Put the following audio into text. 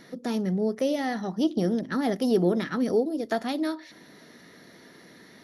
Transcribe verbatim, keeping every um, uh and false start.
Thuốc tây mày mua cái, a, hoạt huyết dưỡng não hay là cái gì bổ não mày uống cho tao thấy nó